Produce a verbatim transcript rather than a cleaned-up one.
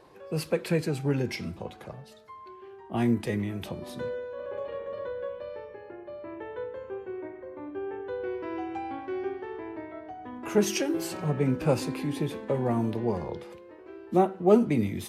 the Spectator's Religion podcast. I'm Damien Thompson. Christians are being persecuted around the world. That won't be news